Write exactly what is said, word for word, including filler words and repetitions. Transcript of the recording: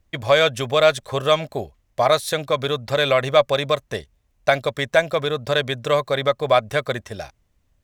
ଏହି ଭୟ ଯୁବରାଜ ଖୁର୍ରମଙ୍କୁ ପାରସ୍ୟଙ୍କ ବିରୁଦ୍ଧରେ ଲଢ଼ିବା ପରିବର୍ତ୍ତେ ତାଙ୍କ ପିତାଙ୍କ ବିରୁଦ୍ଧରେ ବିଦ୍ରୋହ କରିବାକୁ ବାଧ୍ୟ କରିଥିଲା ।